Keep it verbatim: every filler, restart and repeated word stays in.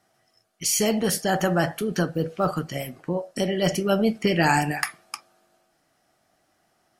Essendo stata battuta per poco tempo, è relativamente rara.